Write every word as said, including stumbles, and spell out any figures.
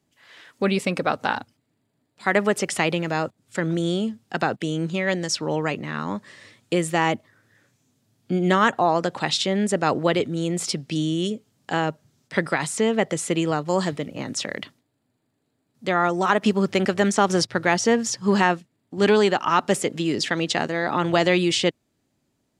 What do you think about that? Part of what's exciting about, for me, about being here in this role right now is that not all the questions about what it means to be a progressive at the city level have been answered. There are a lot of people who think of themselves as progressives who have literally the opposite views from each other on whether you should